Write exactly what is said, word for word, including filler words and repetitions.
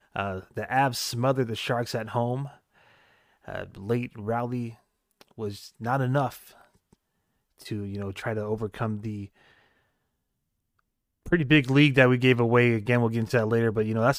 Uh, the Avs smothered the Sharks at home. Uh, late rally was not enough to, you know, try to overcome the pretty big lead that we gave away. Again, we'll get into that later, but, you know, that's